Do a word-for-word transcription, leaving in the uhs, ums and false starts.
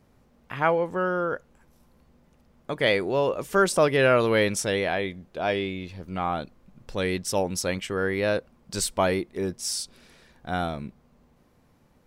However, okay, well, first I'll get out of the way and say I, I have not played Salt and Sanctuary yet, despite its, um,